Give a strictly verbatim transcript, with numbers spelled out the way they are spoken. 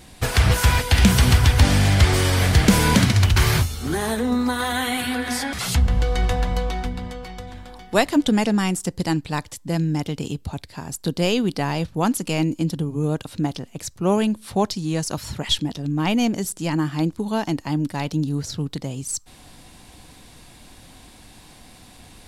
Metal Minds. Welcome to Metal Minds, the Pit Unplugged, the Metal dot de podcast. Today we dive once again into the world of metal, exploring forty years of thrash metal. My name is Diana Heinbucher and I'm guiding you through today's.